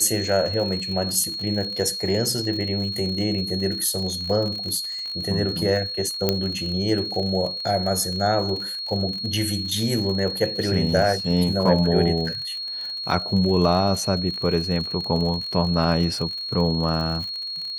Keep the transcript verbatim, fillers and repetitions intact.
seja realmente uma disciplina que as crianças deveriam entender, entender o que são os bancos, entender o que é a questão do dinheiro, como armazená-lo, como dividi-lo, né? O que é Sim, prioridade, o que sim, não é como prioridade. acumular, sabe? Por exemplo, como tornar isso para uma